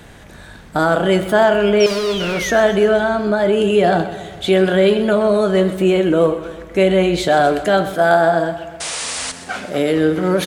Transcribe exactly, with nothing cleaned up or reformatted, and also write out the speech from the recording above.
a rezarle el rosario a María, si el reino del cielo queréis alcanzar. El rosario